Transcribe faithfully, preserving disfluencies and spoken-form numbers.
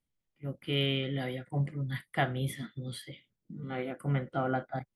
Creo que le había comprado unas camisas, no sé, no me había comentado la talla.